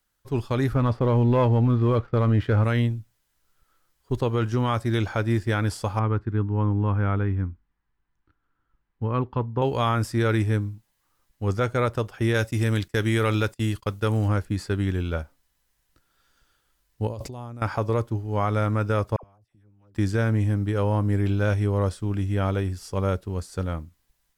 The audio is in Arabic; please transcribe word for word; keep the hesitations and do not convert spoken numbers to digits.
الخليفة نصره الله ومنذ أكثر من شهرين خطب الجمعة للحديث عن الصحابة رضوان الله عليهم، وألقى الضوء عن سيرهم وذكر تضحياتهم الكبيرة التي قدموها في سبيل الله، وأطلعنا حضرته على مدى طاعتهم والتزامهم بأوامر الله ورسوله عليه الصلاة والسلام.